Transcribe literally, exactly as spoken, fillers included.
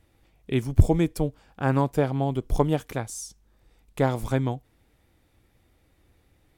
et vous promettons un enterrement de première classe, car vraiment,